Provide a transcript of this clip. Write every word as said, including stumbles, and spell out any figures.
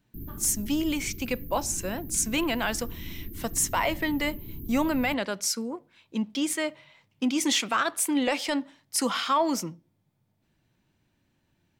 Zwielichtige Bosse zwingen also verzweifelnde junge Männer dazu, in, diese, in diesen schwarzen Löchern zu hausen.